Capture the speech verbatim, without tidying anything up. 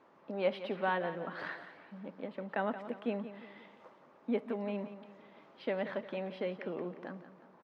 אם יש תשובה על הלוח. יש שם כמה פתקים יתומים שמחכים שיקראו אותם.